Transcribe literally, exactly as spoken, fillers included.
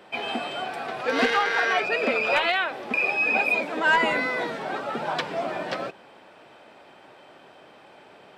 Wir müssen uns dann halt hinlegen. Ja, ja. Das ist gemein.